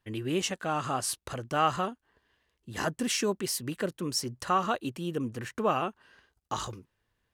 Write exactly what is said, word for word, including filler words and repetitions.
निवेशकाः स्पर्धाः यादृश्योऽपि स्वीकर्तुं सिद्धाः इतीदं दृष्ट्वा अहं